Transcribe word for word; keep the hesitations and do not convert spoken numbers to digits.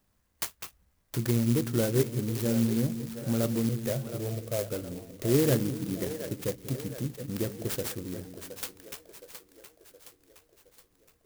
Tugende tulabe emizannyo mu laboneta olw'omukaaga luno. Teweeraliikirira ekya tikiti nja kukusasulira.